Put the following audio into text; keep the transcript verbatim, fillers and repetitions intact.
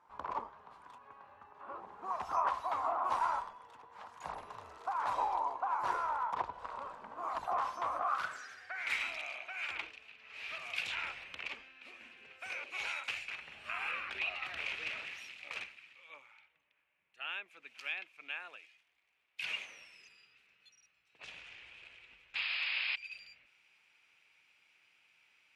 Time for the grand finale.